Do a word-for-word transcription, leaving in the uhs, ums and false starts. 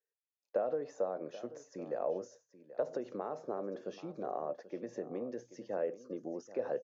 Dadurch sagen Schutzziele aus, dass durch Maßnahmen verschiedener Art gewisse Mindestsicherheitsniveaus gehalten